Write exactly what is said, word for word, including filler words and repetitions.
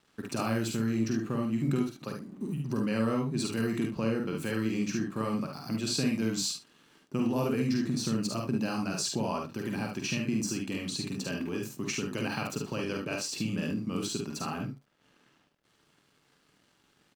Eric Dyer's very injury prone. You can go to, like, Romero is a very good player, but very injury prone. I'm just saying there's there are a lot of injury concerns up and down that squad. They're going to have the Champions League games to contend with, which they're going to have to play their best team in most of the time.